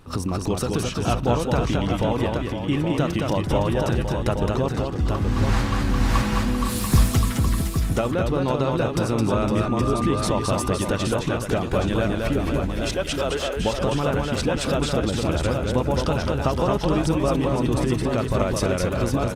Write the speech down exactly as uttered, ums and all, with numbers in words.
xizmat ko'rsatish, axborot taqdimiy faoliyati, ilmiy tadqiqot faoliyati, tadbirkor davlat va nodavlat tizim va mehmondo'stlik sohasidagi tashkilotlar, kompaniyalar, firmalar, ishlab chiqarish boshqarmalari, ishlab chiqarish birlashmalari va boshqa xalqaro turizm va mehmondo'stlik korporatsiyalari xizmat